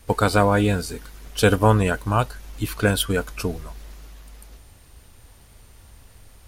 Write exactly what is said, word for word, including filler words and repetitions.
Pokazała język, czerwony jak mak i wklęsły jak czółno.